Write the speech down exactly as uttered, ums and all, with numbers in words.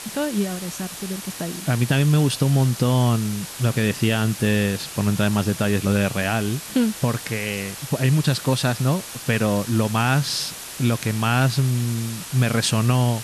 y ahora es Arthur el que está ahí. A mí también me gustó un montón lo que decía antes, por no entrar en más detalles, lo de Real, mm. porque hay muchas cosas, ¿no? Pero lo más, lo que más me resonó